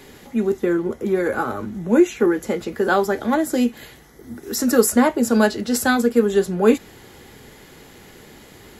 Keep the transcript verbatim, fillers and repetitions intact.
you with your your um moisture retention, because I was like, honestly, since it was snapping so much, it just sounds like it was just moisture.